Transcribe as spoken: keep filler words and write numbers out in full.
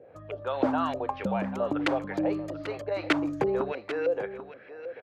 What's going on with your white motherfuckers? Hate to see they doing good or